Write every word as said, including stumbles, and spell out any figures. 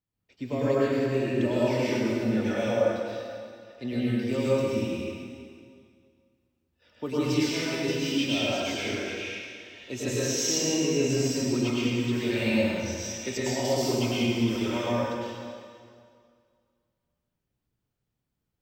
You've already committed adultery in your heart, and you're guilty. What he is trying to teach us, church, is that sin isn't what you do with your hands, it's also what you do with your heart.